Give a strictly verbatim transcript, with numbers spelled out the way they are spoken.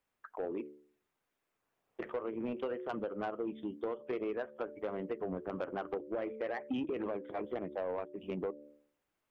COVID. El corregimiento de San Bernardo y sus dos veredas, prácticamente como el San Bernardo Guáitara y el Baixal, se han estado abasteciendo